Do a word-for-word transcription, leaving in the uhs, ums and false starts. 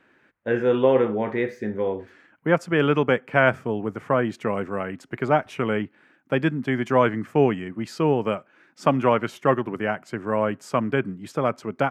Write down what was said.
There's a lot of what ifs involved. We have to be a little bit careful with the phrase driver aids, because actually they didn't do the driving for you. We saw that some drivers struggled with the active ride, some didn't. You still had to adapt